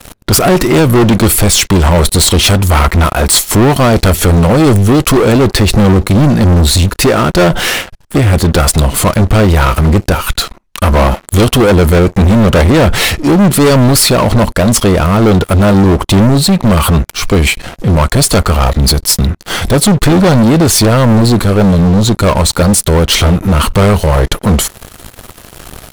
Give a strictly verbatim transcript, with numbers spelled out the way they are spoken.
Das altehrwürdige Festspielhaus des Richard Wagner als Vorreiter für neue virtuelle Technologien im Musiktheater, wer hätte das noch vor ein paar Jahren gedacht? Aber virtuelle Welten hin oder her, irgendwer muss ja auch noch ganz real und analog die Musik machen, sprich im Orchestergraben sitzen. Dazu pilgern jedes Jahr Musikerinnen und Musiker aus ganz Deutschland nach Bayreuth und